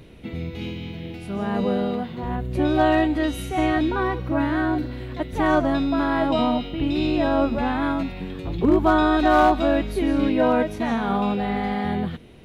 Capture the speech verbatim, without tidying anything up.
So I will have to learn to stand my ground. I tell them I won't be around. I'll move on over to your town and